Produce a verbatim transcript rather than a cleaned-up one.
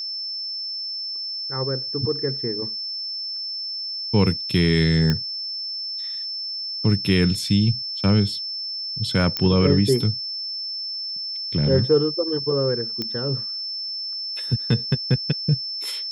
A ver, ¿tú por qué el ciego? porque, porque él sí, ¿sabes? O sea, pudo haber Él sí, visto, pero el claro. sordo también puede haber escuchado.